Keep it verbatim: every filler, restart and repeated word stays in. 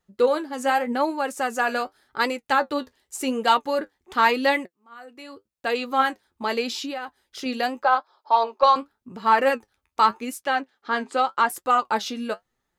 दोन हजार णव वर्सा जालो आनी तातूंत Singapore, Thailand, Maldives, Taiwan, Malaysia, Sri Lanka, हाँगकाँग, Bharat, Pakistan हांचो आस्पाव आशिल्लो.